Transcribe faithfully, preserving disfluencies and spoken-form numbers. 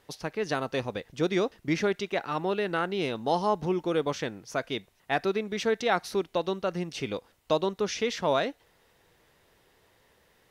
সংস্থাকে জানাতে হবে। যদিও বিষয়টিকে আমলে না নিয়ে মহা ভুল করে বসেন সাকিব। এতদিন বিষয়টি আকসুর তদন্তাধীন ছিল। তদন্ত শেষ হওয়ায়